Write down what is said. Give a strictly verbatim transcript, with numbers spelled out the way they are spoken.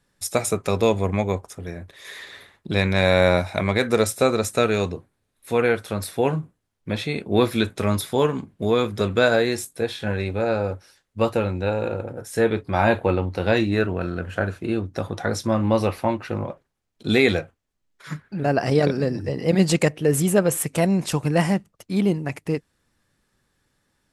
مستحسن تاخدوها برمجة أكتر يعني. لأن آه، أما جيت درستها درستها رياضة. فورير ترانسفورم، ماشي، ويفلت ترانسفورم، ويفضل بقى ايه ستيشنري بقى. باترن ده ثابت معاك ولا متغير ولا مش عارف ايه، وتاخد حاجة اسمها المذر فانكشن. ليلة. لا لا، هي الايمج كانت لذيذة، بس كان شغلها تقيل انك ت...